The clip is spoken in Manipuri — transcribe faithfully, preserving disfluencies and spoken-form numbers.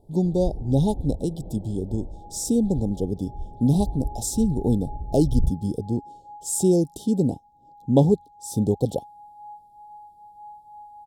ꯒꯨꯝꯕ ꯅꯍꯥꯛꯅ ꯑꯩꯒꯤ ꯇꯤꯚꯤ ꯑꯗꯨ ꯁꯦꯝꯕ ꯉꯝꯗ꯭ꯔꯕꯗꯤ ꯅꯍꯥꯛꯅ ꯑꯁꯦꯡꯕ ꯑꯣꯏꯅ ꯑꯩꯒꯤ ꯇꯤꯚꯤ ꯑꯗꯨ ꯁꯦꯜ ꯊꯤꯗꯅ ꯃꯍꯨꯠ ꯁꯤꯟꯗꯣꯛꯀꯗ꯭ꯔꯥ?